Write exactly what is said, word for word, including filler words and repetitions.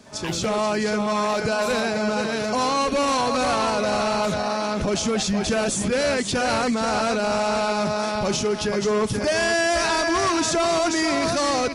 چشای مادر من آب آورم، پاشو شکسته کمرم، پاشو که گفته عموشو میخواد